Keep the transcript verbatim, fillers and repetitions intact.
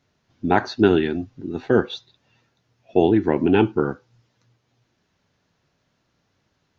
Maximilian the First, Holy Roman Emperor.